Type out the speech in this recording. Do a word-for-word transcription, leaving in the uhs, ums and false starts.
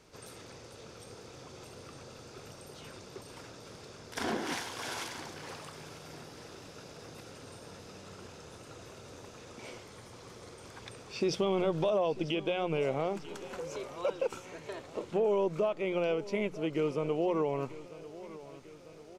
She's swimming her butt off to get down there, huh? Poor old duck ain't gonna have a chance if it goes underwater on her.